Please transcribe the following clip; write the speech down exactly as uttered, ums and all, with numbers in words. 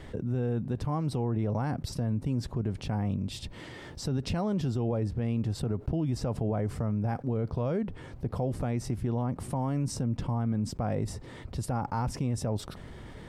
The the time's already elapsed and things could have changed. So the challenge has always been to sort of pull yourself away from that workload, the coalface if you like, find some time and space to start asking yourselves